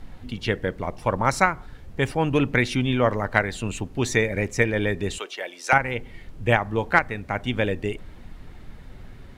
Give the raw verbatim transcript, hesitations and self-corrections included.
pe platforma sa, pe fondul presiunilor la care sunt supuse rețelele de socializare de a bloca tentativele de